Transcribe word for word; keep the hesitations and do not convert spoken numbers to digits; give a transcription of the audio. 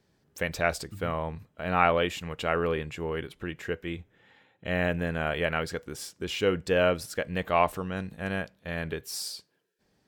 fantastic mm-hmm. film. Annihilation, which I really enjoyed. It's pretty trippy. And then, uh, yeah, now he's got this this show, Devs. It's got Nick Offerman in it, and it's